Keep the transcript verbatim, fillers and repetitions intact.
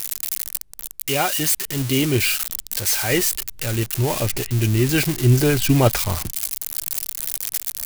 Er ist endemisch, das heißt, er lebt nur auf der indonesischen Insel Sumatra.